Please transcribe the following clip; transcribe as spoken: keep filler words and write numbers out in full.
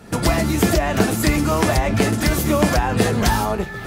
When you stand on a single leg and just go round and round.